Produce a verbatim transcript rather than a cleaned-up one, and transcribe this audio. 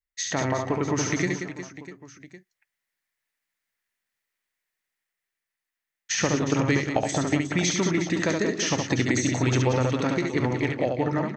Star mark করবে প্রশ্নটিকে। সঠিক উত্তর হবে অপশন বি, কৃষ্ণ মৃত্তিকাতে সবথেকে বেশি খনিজ পদার্থ থাকে এবং এর অপর নাম